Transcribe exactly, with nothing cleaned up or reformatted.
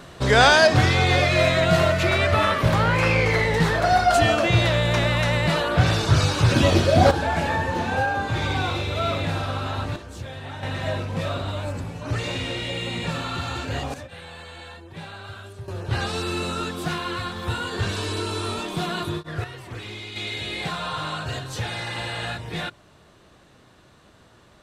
Guys. We'll keep on fighting till the end.